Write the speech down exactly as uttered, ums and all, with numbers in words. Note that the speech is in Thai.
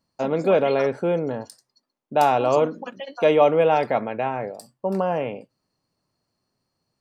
แล้วมันเกิดอะไรขึ้นนะด่าแล้วแกย้อนเวลากลับมาได้เหรอก็ไม่